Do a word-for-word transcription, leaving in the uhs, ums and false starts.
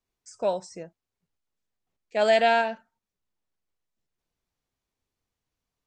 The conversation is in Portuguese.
Escócia. Que ela era.